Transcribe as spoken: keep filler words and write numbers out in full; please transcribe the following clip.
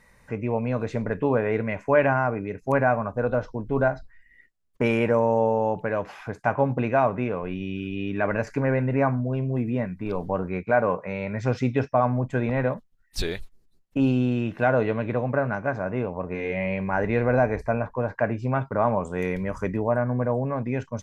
objetivo mío que siempre tuve de irme fuera, vivir fuera, conocer otras culturas, pero, pero uf, está complicado, tío. Y la verdad es que me vendría muy, muy bien, tío, porque claro, en esos sitios pagan mucho dinero Sí, y claro, yo me quiero comprar una casa, tío, porque en Madrid es verdad que están las cosas carísimas, pero vamos, eh, mi objetivo ahora número uno, tío, es